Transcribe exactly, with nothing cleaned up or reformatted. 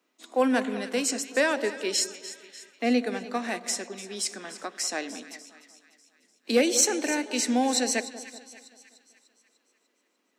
kolmekümne teisest peatükist nelikümmend kaheksa kuni viiskümmend kaks salmid. Ja issand rääkis Moosese